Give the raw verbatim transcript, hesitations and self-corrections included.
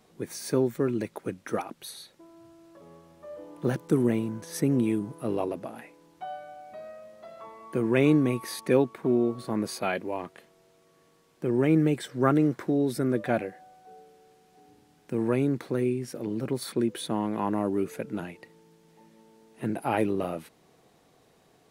with silver liquid drops. Let the rain sing you a lullaby. The rain makes still pools on the sidewalk. The rain makes running pools in the gutter. The rain plays a little sleep song on our roof at night. And I love